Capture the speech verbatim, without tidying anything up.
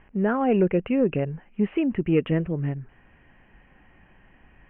Now I look at you again. You seem to be a gentleman.